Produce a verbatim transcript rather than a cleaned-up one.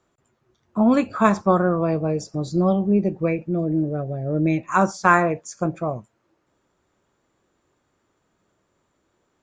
Only cross-border railways, most notably the Great Northern Railway, remain outside its control.